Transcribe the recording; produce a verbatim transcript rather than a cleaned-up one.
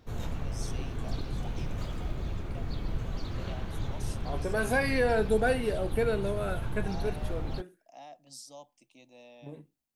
او تبقى زي دبي او كده اللي هو حكايه الفيرتشوال كده. آه بالظبط كده.